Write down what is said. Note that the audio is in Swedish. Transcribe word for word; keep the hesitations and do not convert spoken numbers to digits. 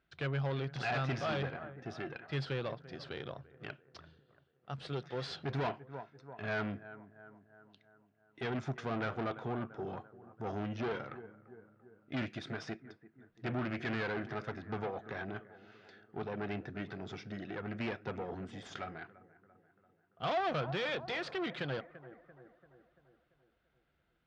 Ska vi ha lite Nej, tills vidare. Tills vidare. Tills vidare. Tills vidare. Ja. Absolut, boss. Vet du vad? Um, jag vill fortfarande hålla koll på vad hon gör yrkesmässigt. Det borde vi kunna göra utan att faktiskt bevaka henne. Och därmed inte bryta någon sorts deal. Jag vill veta vad hon sysslar med. Ja, det, det ska vi kunna göra.